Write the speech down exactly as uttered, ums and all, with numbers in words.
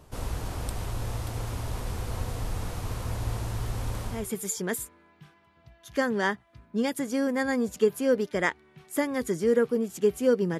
解説します。期間はにがつじゅうしちにち月曜日からさんがつじゅうろくにち月曜日まで。